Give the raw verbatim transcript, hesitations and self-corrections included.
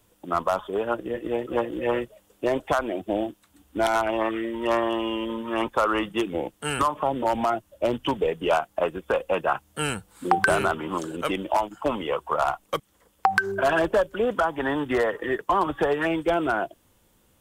na ba so ye ye ye ye nka ne ho na ye encourage no no fa normal ento baby a as say eda na me no ndi on come ye kra eh say play back in India on say in Ghana